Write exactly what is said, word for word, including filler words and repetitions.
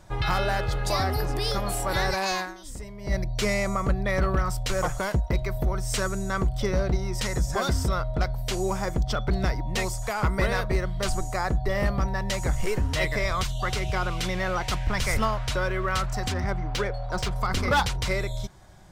Holla at your boy, cause I'm coming for that ass. See me in the game, I'm a native round spitter. Okay. A K forty-seven, I'ma kill these haters. Have you slump like a fool, have you jumping out your boots. I may not be the best, but goddamn, I'm that nigga. Hit a nigga. A K on spray, got a minute like a plank. thirty round tested, have you ripped? That's a five K. Head to keep.